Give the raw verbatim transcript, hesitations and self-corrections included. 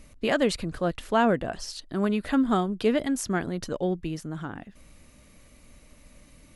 The others can collect flower dust, and when you come home, give it in smartly to the old bees in the hive.